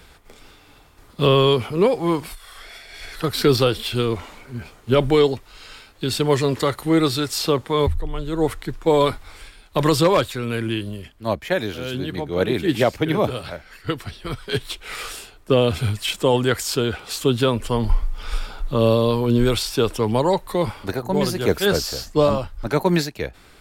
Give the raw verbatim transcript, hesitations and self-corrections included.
Ну, как сказать, я был, если можно так выразиться, по, в командировке по образовательной линии. Ну, общались же с людьми, говорили. Я понимаю. Да, вы понимаете. Да, читал лекции студентам э, университета в Марокко. На каком языке, Фес, кстати? Да. На каком языке?